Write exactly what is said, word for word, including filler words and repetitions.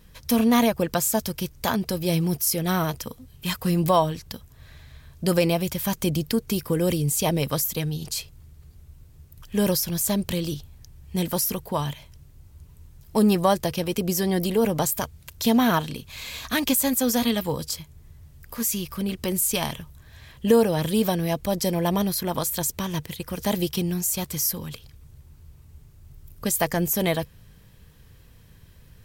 tornare a quel passato che tanto vi ha emozionato, vi ha coinvolto, dove ne avete fatte di tutti i colori insieme ai vostri amici. Loro sono sempre lì, nel vostro cuore. Ogni volta che avete bisogno di loro basta chiamarli, anche senza usare la voce. Così, con il pensiero, loro arrivano e appoggiano la mano sulla vostra spalla per ricordarvi che non siete soli. Questa canzone racconta